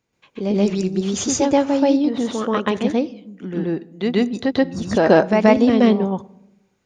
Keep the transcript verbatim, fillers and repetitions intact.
La ville bénéficie d'un foyer de soins agréé, le de Topic Valley Manor.